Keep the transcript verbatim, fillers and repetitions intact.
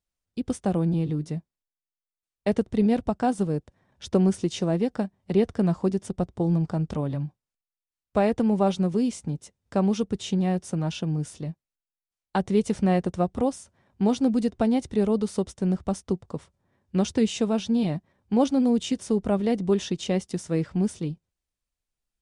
и посторонние люди. Этот пример показывает, что мысли человека редко находятся под полным контролем. Поэтому важно выяснить, кому же подчиняются наши мысли. Ответив на этот вопрос, можно будет понять природу собственных поступков, но что еще важнее, можно научиться управлять большей частью своих мыслей